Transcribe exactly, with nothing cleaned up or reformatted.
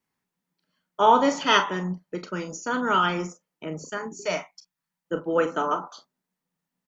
All this happened between sunrise and sunset, the boy thought.